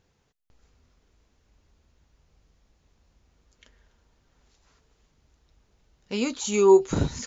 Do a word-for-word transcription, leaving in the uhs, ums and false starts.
youtube